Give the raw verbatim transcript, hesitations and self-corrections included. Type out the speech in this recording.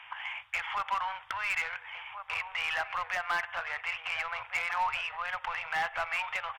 que fue por un Twitter eh, de la propia Marta Beatriz que yo me entero y bueno, pues inmediatamente nos